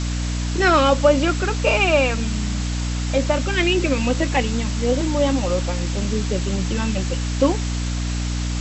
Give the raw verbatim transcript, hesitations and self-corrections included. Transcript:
No, pues yo creo que mm, estar con alguien que me muestre cariño. Yo soy muy amorosa, entonces definitivamente. ¿Tú?